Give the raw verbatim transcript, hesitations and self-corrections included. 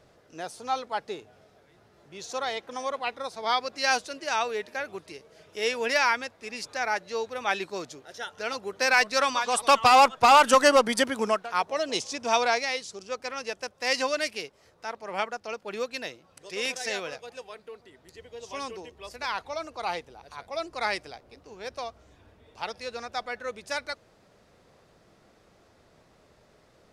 national party विश्वर एक number party सभापति आठिकार गोटे यही आम तीसटा राज्य उपर मालिक होचु तेणु गोटे राज्यर पावर पावर जोगे बीजेपी को आप निश्चित भाव में आज्ञा सूर्य किरण जिते तेज हो कि तार प्रभावटा तले पड़ो कि नहीं ठीक से शुणु से आकलन कराई आकलन कराई किंतु हे तो भारतीय जनता पार्टी विचारटा